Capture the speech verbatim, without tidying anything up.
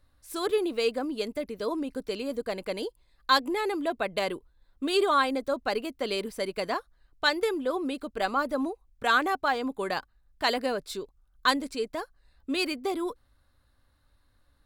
సూర్యుని వేగం ఎంతటిదో మీకు తెలియదు కనుకనే అజ్ఞానంలో పడ్డారు మీరు ఆయనతో పరుగెత్తలేరు సరికదా పందెంలో మీకు ప్రమాదమూ ప్రాణాపాయముకూడా కలగవచ్చు అందుచేత మీరిద్దరూ.